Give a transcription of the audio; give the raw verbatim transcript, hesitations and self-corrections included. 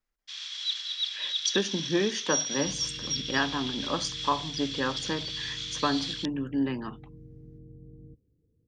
Zwischen Höchstadt West und Erlangen Ost brauchen Sie derzeit zwanzig Minuten länger.